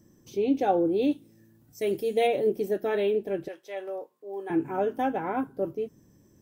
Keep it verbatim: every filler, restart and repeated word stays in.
cinci aurii. Se închide închizătoarea, intră cercelul una în alta, da? Tortița.